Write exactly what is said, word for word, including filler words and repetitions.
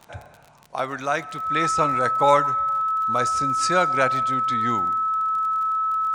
I would like to place on record my sincere gratitude to you